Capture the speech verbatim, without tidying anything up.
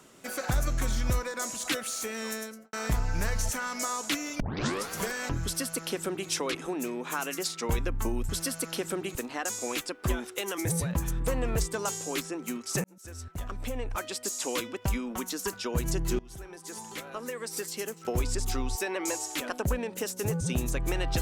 Forever, cause you know that I'm prescription. Next time I'll be then. Was just a kid from Detroit who knew how to destroy the booth. Was just a kid from Detroit and had a point to prove. In a mist, venomous still I poison youth. Sentences I'm penning are just a toy with you, which is a joy to do. Slim is just a lyricist, hear the voice is true sentiments. Got the women pissed and it seems like men are just